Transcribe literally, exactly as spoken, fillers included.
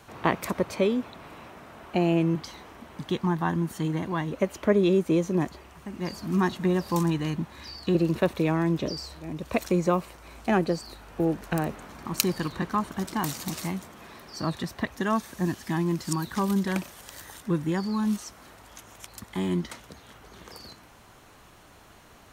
a cup of tea and get my vitamin C that way. It's pretty easy, isn't it? I think that's much better for me than eating fifty oranges. I'm going to pick these off, and I just will, uh, I'll see if it'll pick off. It does, okay. So I've just picked it off, and it's going into my colander with the other ones. And